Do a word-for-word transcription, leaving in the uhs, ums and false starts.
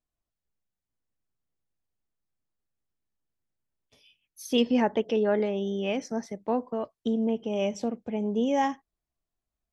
Sí, fíjate que yo leí eso hace poco y me quedé sorprendida